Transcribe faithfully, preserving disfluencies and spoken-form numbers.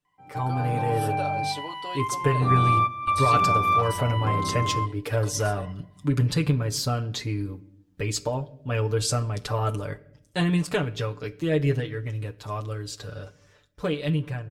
culminated. And it's been really brought to the forefront of my attention because um, we've been taking my son to baseball, my older son, my toddler. And I mean, it's kind of a joke, like the idea that you're going to get toddlers to play any kind of